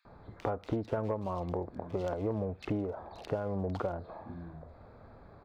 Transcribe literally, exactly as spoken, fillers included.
papi cyangwa mambo yo mu mupira cyangwa mu bwana